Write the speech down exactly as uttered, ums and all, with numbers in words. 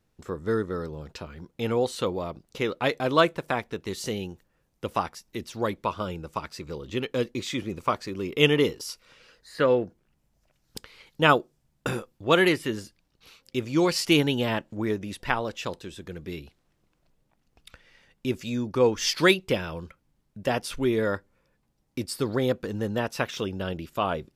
for a very, very long time. And also, um, Kayla, I, I like the fact that they're saying the Fox, it's right behind the Foxy Village. And, uh, excuse me, the Foxy Lead. And it is. So, now, what it is is, if you're standing at where these pallet shelters are going to be, if you go straight down, that's where it's the ramp, and then that's actually ninety-five.